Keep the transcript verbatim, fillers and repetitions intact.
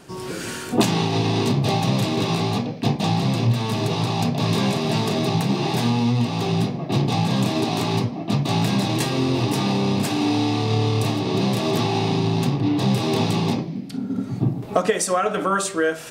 Okay, so out of the verse riff,